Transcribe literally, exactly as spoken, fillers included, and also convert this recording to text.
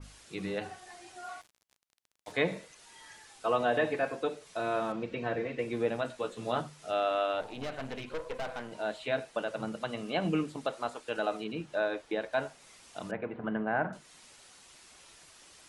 gitu ya. Oke, kalau nggak ada kita tutup uh, meeting hari ini. Thank you very much buat semua. Uh, ini akan di-record, kita akan uh, share kepada teman-teman yang yang belum sempat masuk ke dalam ini. Uh, biarkan uh, mereka bisa mendengar.